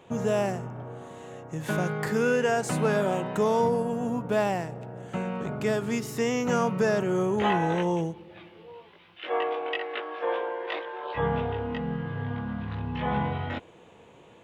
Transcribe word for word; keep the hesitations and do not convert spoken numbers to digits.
that if I could, I swear I'd go back, make everything out better. Ooh.